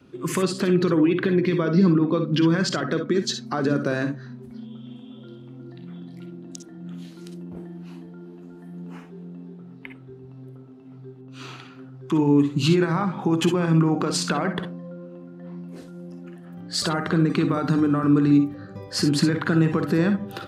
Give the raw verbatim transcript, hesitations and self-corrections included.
First time थोड़ा wait करने के बाद ही हम लोग का जो है स्टार्टअप पेज आ जाता है। तो ये रहा, हो चुका है हम लोगों का स्टार्ट। स्टार्ट करने के बाद हमें नॉर्मली सिम सेलेक्ट करने पड़ते हैं